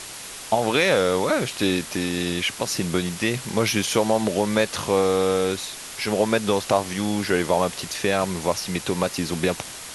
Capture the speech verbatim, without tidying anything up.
En vrai, euh, ouais, je t'ai- t'ai- je pense que c'est une bonne idée. Moi, je vais sûrement me remettre, euh, je vais me remettre dans Starview, je vais aller voir ma petite ferme, voir si mes tomates, ils ont bien